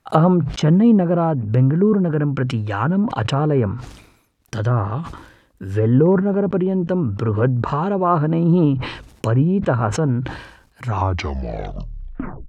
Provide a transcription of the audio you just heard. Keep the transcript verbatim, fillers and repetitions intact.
अहं चेन्नैनगरात् बेङ्गळूरुनगरं प्रति यानम् अचालयम्। तदा वेल्लोर्नगरपर्यन्तं बृहद्भारवाहनैः परीतः सन् राजमार्ग